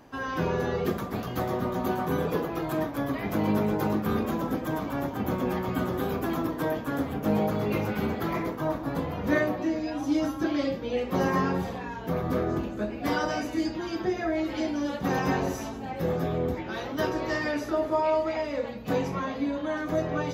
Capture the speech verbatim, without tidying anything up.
Far away, replace my humor with my